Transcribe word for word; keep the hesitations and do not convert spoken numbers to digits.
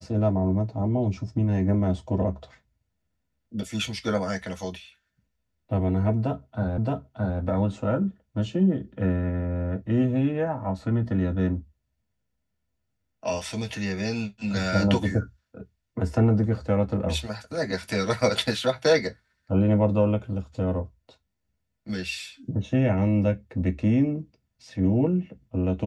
أسئلة معلومات عامة ونشوف مين هيجمع سكور أكتر. مفيش مشكلة معاك، أنا فاضي. طب أنا هبدأ آه، هبدأ آه، بأول سؤال. ماشي. آه، إيه هي عاصمة اليابان؟ عاصمة اليابان آه، استنى أديك طوكيو. استنى أديك اختيارات الأول. مش محتاجة اختيارات مش محتاجة. خليني برضه أقول لك الاختيارات. مش ماشي، عندك بكين، سيول، ولا